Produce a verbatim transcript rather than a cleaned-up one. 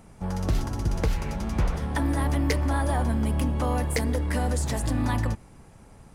I'm laughing with my love, I'm making forwards undercovers, trusting like a